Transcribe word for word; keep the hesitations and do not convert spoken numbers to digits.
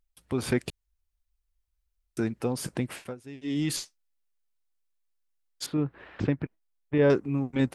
Você quer, então você tem que fazer isso sempre no momento